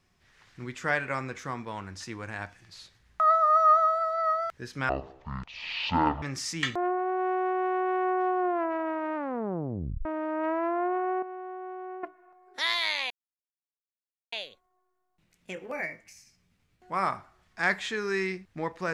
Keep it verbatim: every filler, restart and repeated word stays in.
And we tried it on the trombone and see what happens. This mouth seven C. Hey! Hey! It works. Wow. Actually, more pleasant.